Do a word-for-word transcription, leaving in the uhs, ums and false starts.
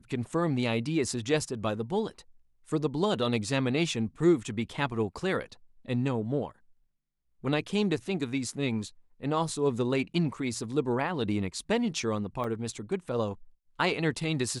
confirm the idea suggested by the bullet, for the blood on examination proved to be capital claret, and no more. When I came to think of these things, and also of the late increase of liberality and expenditure on the part of Mister Goodfellow, I entertained a